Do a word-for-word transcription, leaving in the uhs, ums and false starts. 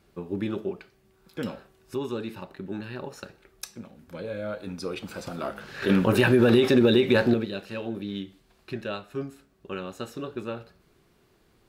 Rubinrot. Genau. So soll die Farbgebung nachher auch sein. Genau, weil er ja in solchen Fässern lag. In und wir haben überlegt und überlegt, wir hatten glaube ich Erklärungen wie Kinter fünf oder was hast du noch gesagt?